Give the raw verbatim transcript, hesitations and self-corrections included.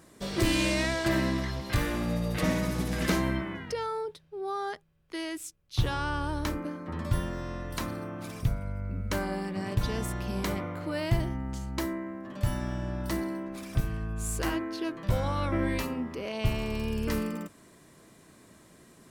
Don't want this job, but I just can't quit. Such a boring day.